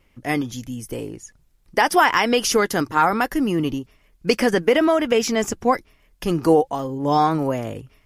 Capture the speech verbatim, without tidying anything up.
energy these days. That's why I make sure to empower my community, because a bit of motivation and support can go a long way.